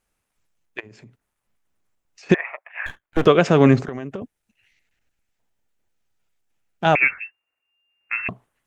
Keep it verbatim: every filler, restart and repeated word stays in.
Sí, sí. Sí. ¿Tú tocas algún instrumento? Ah,